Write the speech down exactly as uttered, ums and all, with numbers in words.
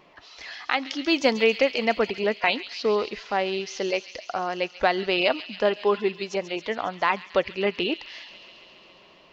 and it will be generated in a particular time. So if I select uh, like twelve A M, the report will be generated on that particular date.